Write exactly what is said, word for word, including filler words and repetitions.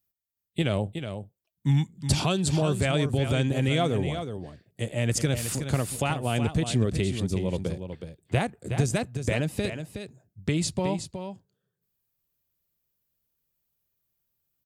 you know, you know, m- tons, tons more valuable, more valuable than any than other any one. Other one. And it's going to f- kind of flatline the pitching rotations, rotations a little bit. A little bit. That, that does that does benefit, that benefit baseball? Baseball?